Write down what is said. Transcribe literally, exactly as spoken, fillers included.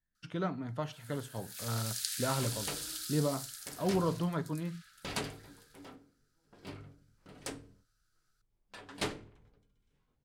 مشكله ما ينفعش تحكيها لاصحابك، آه لاهلك قصدي. ليه بقى؟ اول ردهم هيكون ايه؟